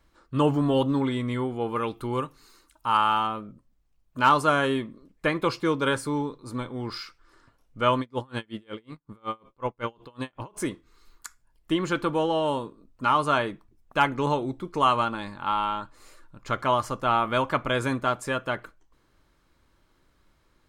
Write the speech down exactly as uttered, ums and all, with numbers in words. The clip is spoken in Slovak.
novú módnu líniu vo World Tour a naozaj tento štýl dresu sme už veľmi dlho nevideli v pro pelotóne. Hoci tým, že to bolo naozaj tak dlho ututlávané a čakala sa tá veľká prezentácia, tak